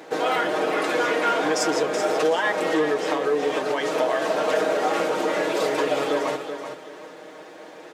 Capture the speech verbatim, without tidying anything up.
And this is a black bluer powder with a white bar.